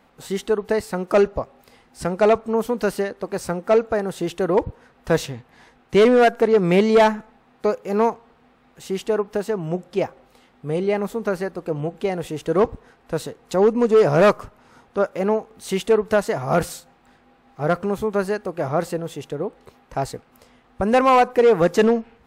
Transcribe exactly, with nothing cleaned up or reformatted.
शिष्ट रूप थाय संकल्प। संकल्पनुं शुं थशे तो के संकल्प एनुं शिष्ट रूप थशे। तेरमी वात करीए मेल्या तो एनो शिष्ट रूप थशे मुक्या। मेल्यानुं शुं थशे तो के मुक्या एनुं शिष्ट रूप थशे। चौदमું જોઈએ हरख तो एनुं शिष्ट रूप थशे हर्ष। हरखनुं शुं थशे तो के हर्ष एनुं शिष्ट रूप थशे। पंदरमा वात करीए वचनु